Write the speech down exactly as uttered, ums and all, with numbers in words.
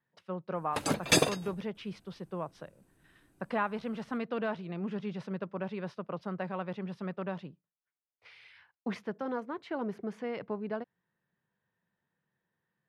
filtrovat a tak jako dobře číst tu situaci. Tak já věřím, že se mi to daří. Nemůžu říct, že se mi to podaří ve sto procent, ale věřím, že se mi to daří. Už jste to naznačila, my jsme si povídali